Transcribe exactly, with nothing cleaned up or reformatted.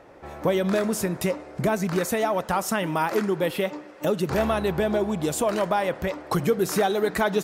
Why your memu sente Gazi dia say ya wata sign ma eno behwe L J Bema ne Bema with your son no buy a pet. Could you be see a lyrical just